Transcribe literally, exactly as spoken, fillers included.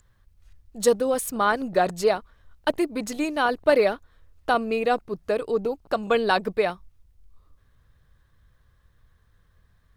ਜਦੋਂ ਅਸਮਾਨ ਗਰਜਿਆ ਅਤੇ ਬਿਜਲੀ ਨਾਲ ਭਰਿਆ ਤਾਂ ਮੇਰਾ ਪੁੱਤਰ ਉਦੋਂ ਕੰਬਣ ਲੱਗ ਪਿਆ।